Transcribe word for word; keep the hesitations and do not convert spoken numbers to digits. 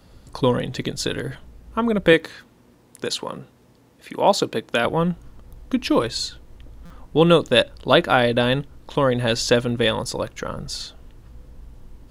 chlorine to consider. I'm going to pick this one. If you also picked that one, good choice. We'll note that, like iodine, chlorine has seven valence electrons.